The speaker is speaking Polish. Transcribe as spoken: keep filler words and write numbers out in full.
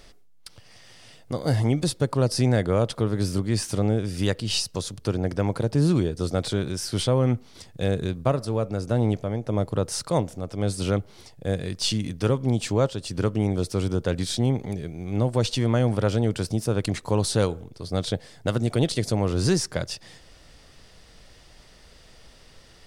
No, niby spekulacyjnego, aczkolwiek z drugiej strony w jakiś sposób to rynek demokratyzuje. To znaczy słyszałem bardzo ładne zdanie, nie pamiętam akurat skąd, natomiast, że ci drobni ciułacze, ci drobni inwestorzy detaliczni, no właściwie mają wrażenie uczestnictwa w jakimś koloseum. To znaczy nawet niekoniecznie chcą może zyskać,